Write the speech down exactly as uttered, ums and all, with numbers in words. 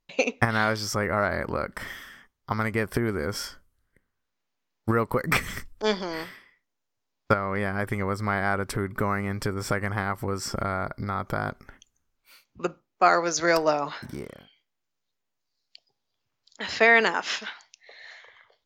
And I was just like, all right, look, I'm going to get through this real quick. Mm-hmm. So, yeah, I think it was my attitude going into the second half was uh, not that. The bar was real low. Yeah. Fair enough.